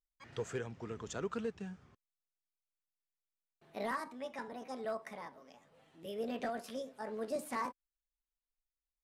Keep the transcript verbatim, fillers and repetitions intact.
तो फिर हम कूलर को चालू कर लेते हैं। रात में कमरे का लॉक खराब हो गया। बीवी ने टॉर्च ली और मुझे साथ